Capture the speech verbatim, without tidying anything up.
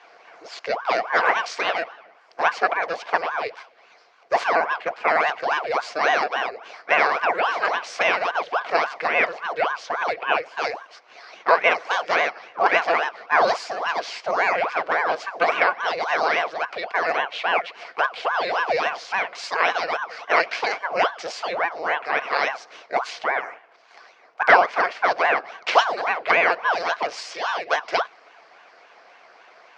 Skip your party slam. What's about this coming life? The Sonic Apparent Level Slam. Now the reason I'm saying it is because Graham has been surrounded by things. Or if they did, whatever, I listen to the stories about us, but here I live with people in our church, but so I am so excited, and I can't wait to see what Reverend has in store. But I'll first of all, tell Reverend I like to see it.